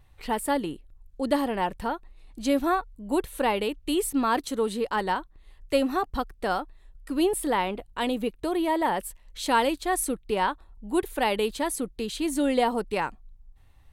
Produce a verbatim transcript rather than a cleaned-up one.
अठरा साली, उदाहरणार्थ, जेव्हा गुड फ्रायडे तीस मार्च रोजी आला, तेव्हा फक्त क्वीन्सलँड आणि व्हिक्टोरियालाच शाळेच्या सुट्ट्या गुड फ्रायडेच्या सुट्टीशी जुळल्या होत्या.